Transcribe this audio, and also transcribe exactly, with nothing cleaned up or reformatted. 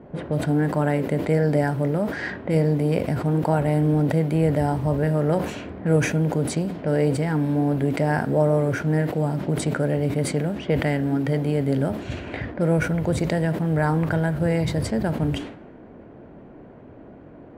প্রথমে কড়াইতে তেল দেয়া হলো, তেল দিয়ে এখন কড়াইয়ের মধ্যে দিয়ে দেওয়া হবে হলো রসুন কুচি। তো এই যে আম্মু দুইটা বড় রসুনের কোয়া কুচি করে রেখেছিল সেটা এর মধ্যে দিয়ে দিল। তো রসুন কুচিটা যখন ব্রাউন কালার হয়ে এসেছে তখন